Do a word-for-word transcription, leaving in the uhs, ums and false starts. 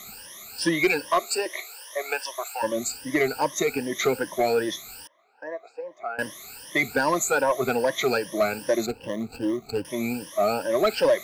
So you get an uptick in mental performance, you get an uptick in nootropic qualities, and at the same time, they balance that out with an electrolyte blend that is akin to taking uh, an electrolyte